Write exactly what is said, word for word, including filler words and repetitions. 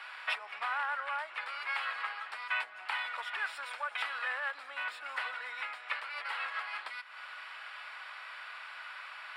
your mind right, 'cause this is what you led me to believe.